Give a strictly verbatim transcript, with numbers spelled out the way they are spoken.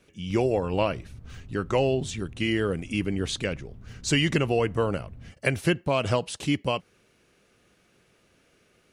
your life, your goals, your gear, and even your schedule, so you can avoid burnout. And Fitbod helps keep up